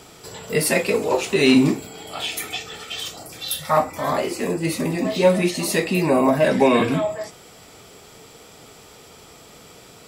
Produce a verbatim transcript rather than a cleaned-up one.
Esse aqui eu gostei, viu? Rapaz, eu disse onde eu não tinha visto isso aqui não, mas é bom, viu?